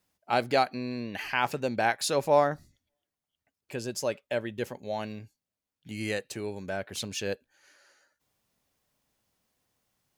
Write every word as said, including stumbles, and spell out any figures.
I've gotten half of them back so far. Because it's like every different one, you get two of them back or some shit.